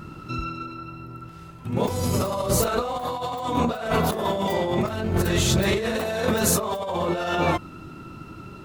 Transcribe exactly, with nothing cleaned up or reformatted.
مولا سلام بر تو، من تشنه وصالم.